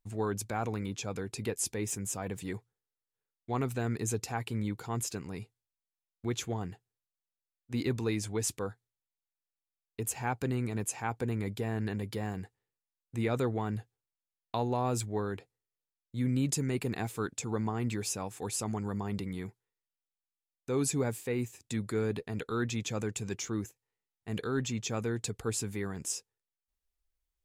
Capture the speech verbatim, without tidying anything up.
of words battling each other to get space inside of you. One of them is attacking you constantly. Which one? The Iblis whisper. It's happening and it's happening again and again. The other one, Allah's word. You need to make an effort to remind yourself or someone reminding you. Those who have faith do good and urge each other to the truth, and urge each other to perseverance.